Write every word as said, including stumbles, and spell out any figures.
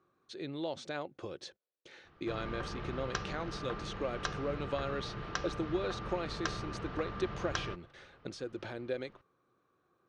in lost output. The I M F's economic counselor described coronavirus as the worst crisis since the Great Depression and said the pandemic